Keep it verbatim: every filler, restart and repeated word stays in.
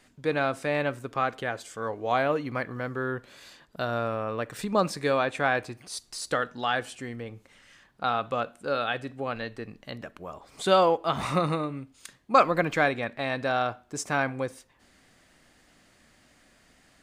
been a fan of the podcast for a while, you might remember uh, like a few months ago, I tried to start live streaming, uh, but uh, I did one. It didn't end up well. So, um, but we're going to try it again. And uh, this time with